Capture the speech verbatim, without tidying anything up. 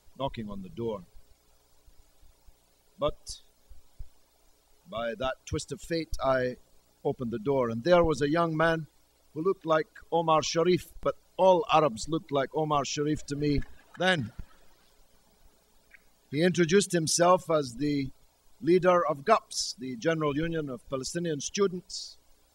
knocking on the door. But by that twist of fate, I opened the door, and there was a young man who looked like Omar Sharif, but all Arabs looked like Omar Sharif to me then. He introduced himself as the leader of GUPS, the General Union of Palestinian Students,